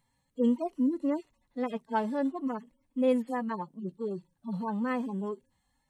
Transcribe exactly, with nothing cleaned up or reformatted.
Tính cách nhút nhát, lại thòi hơn các bạn, nên ra bảo để tuổi ở Hoàng Mai, Hà Nội.